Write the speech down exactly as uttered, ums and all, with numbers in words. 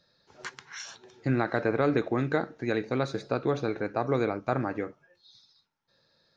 En la catedral de Cuenca realizó las estatuas del retablo del altar mayor.